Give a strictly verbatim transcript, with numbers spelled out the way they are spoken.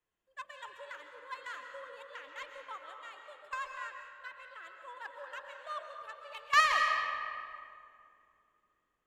ต้องไปลงชื่อหลานกูด้วยล่ะกูเลี้ยงหลานได้กูบอกแล้วไงกูคลอดมามาเป็นหลานกูแบบกูรับเป็นลูกกูทำก็ยังได้